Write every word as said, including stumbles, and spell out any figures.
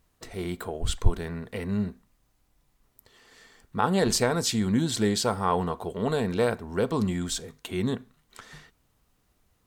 hagekors på den anden. Mange alternative nyhedslæsere har under coronaen lært Rebel News at kende.